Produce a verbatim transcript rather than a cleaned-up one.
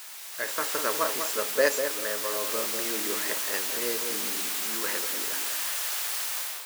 I start first. Uh, what is the best memorable meal you had and where did you have it?